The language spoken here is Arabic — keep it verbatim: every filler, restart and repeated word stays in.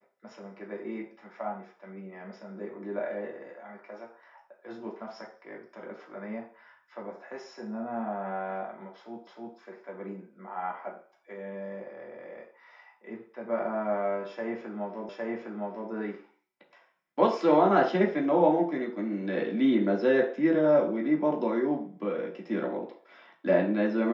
مثلا كده ايه بتنفعني في التمرين، يعني مثلا ده يقول لي لا آه، اعمل كذا، اظبط نفسك بالطريقة الفلانية. فبتحس ان انا مبسوط صوت في التمرين مع حد. آه، انت بقى شايف الموضوع ده ايه؟ بص، هو انا شايف ان هو ممكن يكون ليه مزايا كتيره وليه برضه عيوب كتيره برضه. لان زي ما